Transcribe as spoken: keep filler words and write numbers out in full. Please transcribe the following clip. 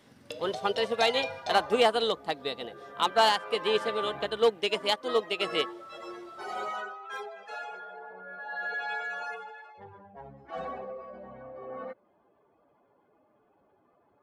কোন সন্ত্রাসী বাহিনী এরা দুই হাজার লোক থাকবে এখানে। আমরা আজকে যে হিসেবে রোড কাটে লোক দেখেছি, এত লোক দেখেছে।